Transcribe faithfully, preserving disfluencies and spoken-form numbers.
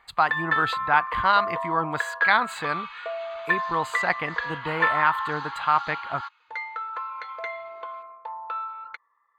spot universe dot com. If you are in Wisconsin, April second, the day after the topic of